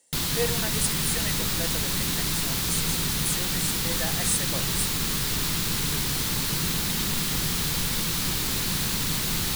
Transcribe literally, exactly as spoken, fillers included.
Per una descrizione completa del meccanismo di sostituzione si veda S box.